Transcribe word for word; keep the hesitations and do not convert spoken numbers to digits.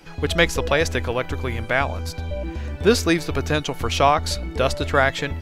which makes the plastic electrically imbalanced. This leaves the potential for shocks, dust attraction,